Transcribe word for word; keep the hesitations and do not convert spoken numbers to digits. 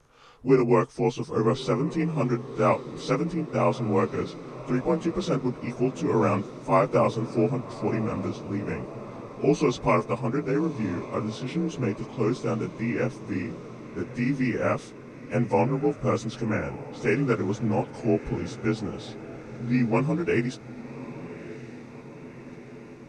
With a workforce of over seventeen thousand workers, three point two percent would equal to around five thousand four hundred forty members leaving. Also, as part of the hundred-day review, a decision was made to close down the D F V, the D V F, and Vulnerable Persons Command, stating that it was not core police business. The one hundred eighty